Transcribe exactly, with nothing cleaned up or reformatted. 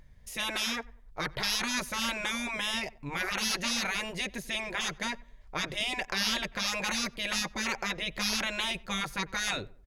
सेना अठारह सौ नौ में महाराजा रणजीत सिंहक अधीन आयल कांगड़ा किला पर अधिकार नहीं कऽ सकल।